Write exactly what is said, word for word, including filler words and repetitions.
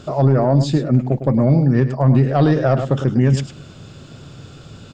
Alliansie in Kopanong het aan die L E R vir gemeenskap